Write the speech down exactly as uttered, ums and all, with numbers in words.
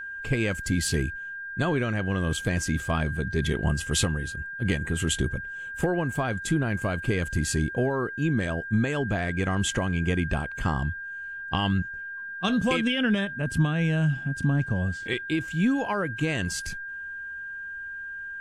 K F T C. No, we don't have one of those fancy five-digit ones for some reason. Again, because we're stupid. four one five, two nine five, K F T C or email mailbag at armstrong and getty dot com. Um, Unplug if, the internet. That's my uh, that's my cause. If you are against